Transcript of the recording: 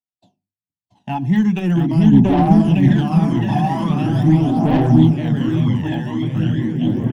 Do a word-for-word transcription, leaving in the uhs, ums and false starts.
I'm here today to remind you, God,